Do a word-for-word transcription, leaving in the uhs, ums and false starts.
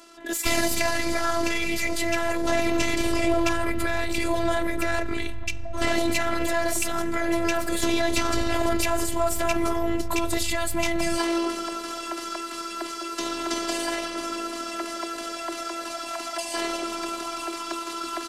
The skin is getting round, maybe drink your night away. Maybe we will not regret, you will not regret me. Laying down under the sun, burning love cause we are young. No one tells us what's done wrong, cause it's just me and you.